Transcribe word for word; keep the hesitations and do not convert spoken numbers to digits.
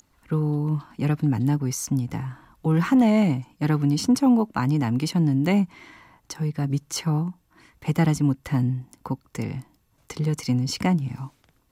여러분 만나고 있습니다. 올 한 해 여러분이 신청곡 많이 남기셨는데 저희가 미처 배달하지 못한 곡들 들려드리는 시간이에요.